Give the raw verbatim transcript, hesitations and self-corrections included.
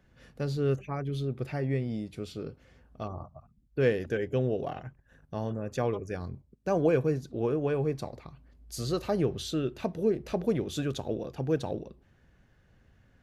但是他就是不太愿意，就是啊、对对，跟我玩儿然后呢交流这样，但我也会我我也会找他，只是他有事他不会他不会有事就找我，他不会找我，